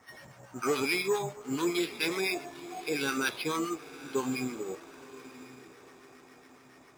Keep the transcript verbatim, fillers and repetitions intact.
Rodrigo Núñez M. en La Nación, domingo.